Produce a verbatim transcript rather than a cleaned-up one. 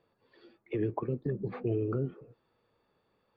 Ibikorwa byo gufunga